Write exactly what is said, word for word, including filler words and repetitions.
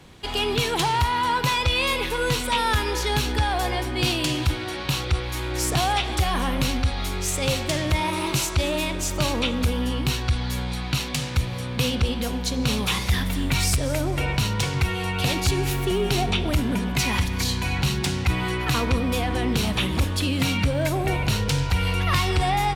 Don't you know I love you so? Can't you feel it when we touch? I will never, never let you go.